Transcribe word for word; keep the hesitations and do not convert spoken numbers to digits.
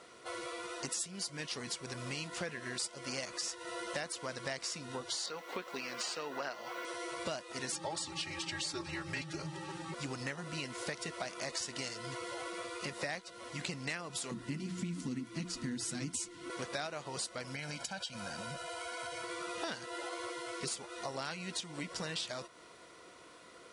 It seems Metroids were the main predators of the X. That's why the vaccine works so quickly and so well. But it has also changed your cellular makeup. You will never be infected by X again. In fact, you can now absorb any free-floating X parasites without a host by merely touching them. Huh. This will allow you to replenish health